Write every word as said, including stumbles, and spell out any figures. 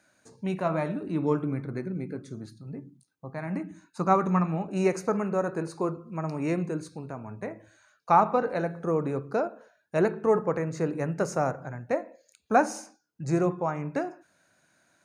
మీకు ఆ వాల్యూ ఈ వోల్ట్ మీటర్ దగ్గర మీకు అది చూపిస్తుంది. ఓకేనండి. సో కాబట్టి మనము ఈ ఎక్స్పెరిమెంట్ ద్వారా తెలుసుకో మనము ఏం తెలుసుకుంటామంటే కాపర్ ఎలక్ట్రోడ్ యొక్క ఎలక్ట్రోడ్ పొటెన్షియల్ ఎంత సార్ అని అంటే ప్లస్ జీరో పాయింట్